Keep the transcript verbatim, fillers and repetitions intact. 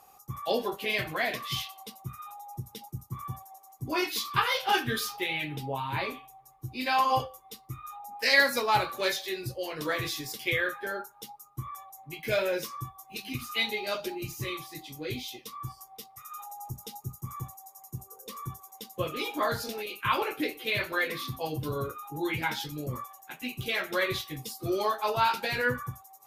over Cam Reddish. Which I understand why. You know, there's a lot of questions on Reddish's character because he keeps ending up in these same situations. But me personally, I would have picked Cam Reddish over Rui Hachimura. I think Cam Reddish can score a lot better.